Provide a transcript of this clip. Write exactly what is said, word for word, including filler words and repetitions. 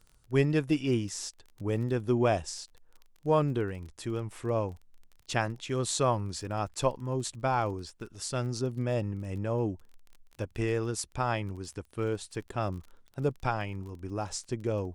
Wind of the east, wind of the west, wandering to and fro, chant your songs in our topmost boughs, that the sons of men may know. The peerless pine was the first to come, and the pine will be last to go.